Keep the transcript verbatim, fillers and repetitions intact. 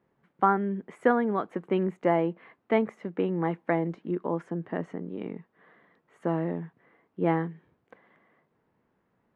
fun, selling lots of things day. Thanks for being my friend, you awesome person, you. So, yeah.